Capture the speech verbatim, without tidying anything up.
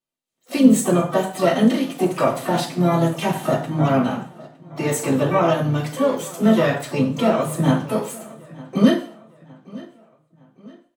Finns det något bättre än riktigt gott färskmalet kaffe på morgonen? Det skulle väl vara en McToast med rökt skinka och smältost. Nu